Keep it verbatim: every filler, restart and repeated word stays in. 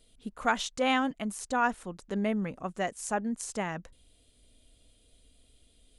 He crushed down and stifled the memory of that sudden stab.